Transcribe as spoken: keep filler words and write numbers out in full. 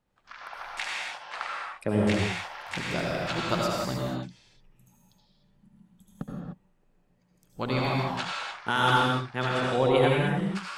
Kamu enggak buka semuanya. What do you want? Um, how much water do you have?